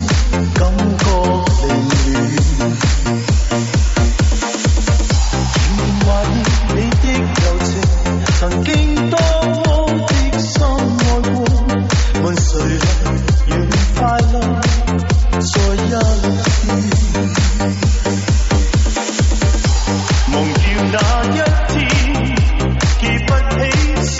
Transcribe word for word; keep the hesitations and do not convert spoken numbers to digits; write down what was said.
感覺凌亂。原懷疑你的柔情，曾經多麼的深愛過。問誰能讓快樂再一天？忘掉那一天，記不起。